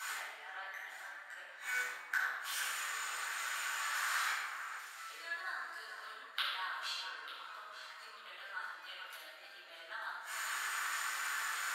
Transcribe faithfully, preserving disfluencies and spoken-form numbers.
ആവശ്യമുള്ളൂ. അപ്പം ഈ കുട്ടിയുടെ മരുന്നിനൊക്കെ ഈ വെള്ളം